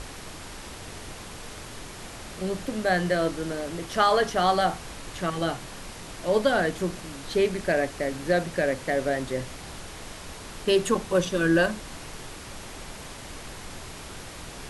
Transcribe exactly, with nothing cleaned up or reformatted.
Unuttum ben de adını. Çağla Çağla. Çağla. O da çok şey bir karakter. Güzel bir karakter bence. Şey çok başarılı.